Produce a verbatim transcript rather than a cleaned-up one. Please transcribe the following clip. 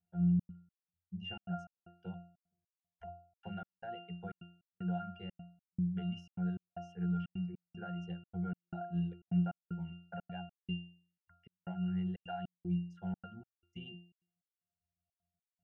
diciamo un aspetto fondamentale e poi credo anche bellissimo dell'essere docenti universitari sia proprio il contatto con ragazzi che sono nell'età in cui sono adulti